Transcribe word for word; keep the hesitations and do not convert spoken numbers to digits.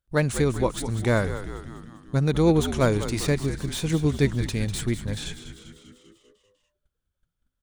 Renfield watched them go. When the door was closed, he said with considerable dignity and sweetness,